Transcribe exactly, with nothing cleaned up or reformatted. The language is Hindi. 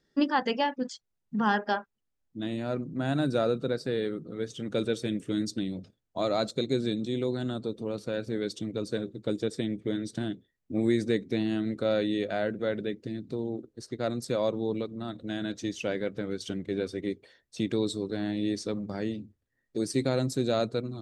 नहीं खाते क्या कुछ बाहर का? नहीं यार, मैं ना ज़्यादातर ऐसे वेस्टर्न कल्चर से इन्फ्लुएंस नहीं हूँ। और आजकल के जिंजी लोग हैं ना, तो थोड़ा सा ऐसे वेस्टर्न कल्चर कल्चर से इन्फ्लुएंस्ड हैं। मूवीज़ देखते हैं, उनका ये एड वैड देखते हैं, तो इसके कारण से और वो लोग ना नया नया चीज़ ट्राई करते हैं वेस्टर्न के, जैसे कि चीटोस हो गए हैं ये सब भाई। तो इसी कारण से ज़्यादातर ना